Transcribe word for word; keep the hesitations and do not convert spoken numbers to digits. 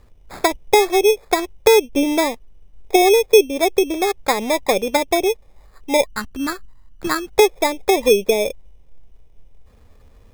ସପ୍ତାହରେ ସାତ ଦିନ କୌଣସି ବିରତି ବିନା କାମ କରିବା ପରେ ମୋ ଆତ୍ମା କ୍ଳାନ୍ତ ଶାନ୍ତ ହୋଇଯାଏ।